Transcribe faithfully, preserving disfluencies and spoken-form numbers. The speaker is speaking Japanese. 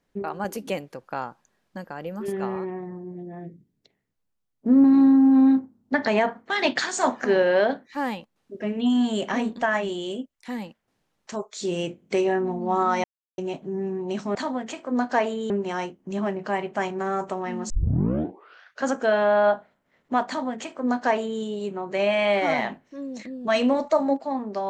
か、まあ事件とか、なんかありまうすか？ーん。うーん。なんかやっぱり家はい。族はい。に会いたうんうんうん。いはい。時っていううんうのは、やっん。ぱりね、うん、日本、多分結構仲いいに会い、日本に帰りたいなと思います。うん。家族、まあ多分結構仲いいので、はい。うんうんまあうん。妹も今度